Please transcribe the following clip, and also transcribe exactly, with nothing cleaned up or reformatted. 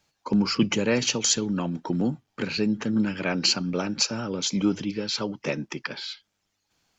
Com ho suggereix el seu nom comú, presenten una gran semblança a les llúdrigues autèntiques.